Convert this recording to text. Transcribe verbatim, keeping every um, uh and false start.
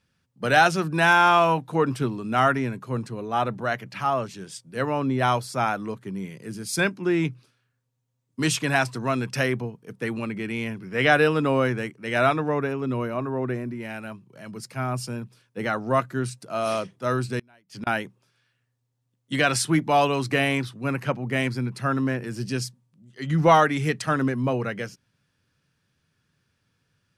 But as of now, according to Lunardi and according to a lot of bracketologists, they're on the outside looking in. Is it simply Michigan has to run the table if they want to get in? They got Illinois. They they got on the road to Illinois, on the road to Indiana and Wisconsin. They got Rutgers uh, Thursday night tonight. You got to sweep all those games, win a couple games in the tournament. Is it just you've already hit tournament mode, I guess?